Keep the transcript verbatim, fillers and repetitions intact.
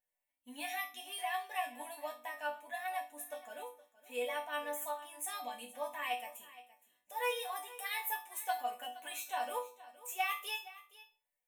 यहाँ केही राम्रा गुणवत्ताका पुराना पुस्तकहरू फेला पार्न सकिन्छ भनी बताएका थिए, तर यी अधिकांश पुस्तकहरूका पृष्ठहरू च्यातिए